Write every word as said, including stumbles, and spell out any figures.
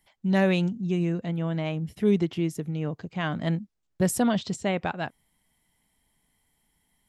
knowing you and your name through the Jews of New York account. And there's so much to say about that.